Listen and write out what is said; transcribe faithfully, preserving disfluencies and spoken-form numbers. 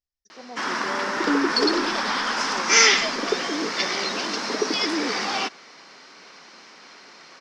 Es como que yo